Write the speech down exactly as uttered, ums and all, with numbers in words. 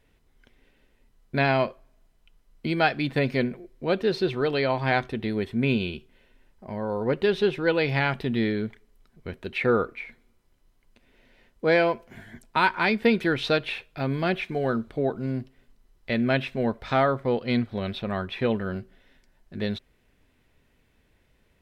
Now, you might be thinking, what does this really all have to do with me? Or what does this really have to do with the church? Well, I, I think there's such a much more important and much more powerful influence on our children than